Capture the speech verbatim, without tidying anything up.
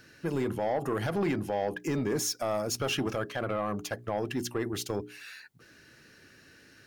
Really involved or heavily involved in this, uh, especially with our Canadarm technology. It's great we're still